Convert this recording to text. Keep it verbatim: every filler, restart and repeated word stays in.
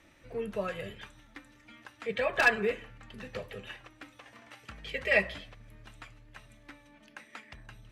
কুল পাওয়া যায় না। এটাও টানবে কিন্তু তত নয়, খেতে একই।